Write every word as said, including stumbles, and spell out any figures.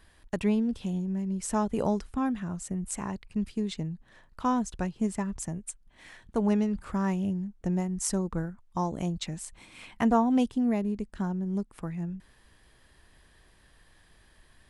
A dream came, and he saw the old farmhouse in sad confusion, caused by his absence, the women crying, the men sober, all anxious, and all making ready to come and look for him.